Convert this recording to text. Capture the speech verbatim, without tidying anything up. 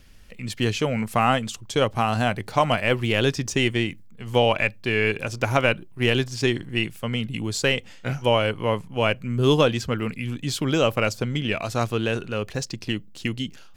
inspiration fra instruktørparet her, det kommer af reality-tv, hvor at, øh, altså der har været reality-tv formentlig i U S A, ja. hvor, hvor, hvor at mødre ligesom er blevet isoleret fra deres familier, og så har fået lavet, lavet plastikkirurgi,